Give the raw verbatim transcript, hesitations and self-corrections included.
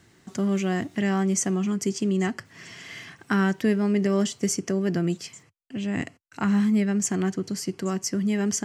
toho, že reálne sa možno cítim inak. A tu je veľmi dôležité si to uvedomiť, že aha, hnevam sa na túto situáciu, hnevam sa